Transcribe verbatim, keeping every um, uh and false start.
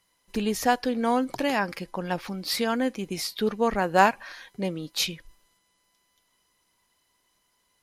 Utilizzato inoltre anche con la funzione di disturbo radar nemici.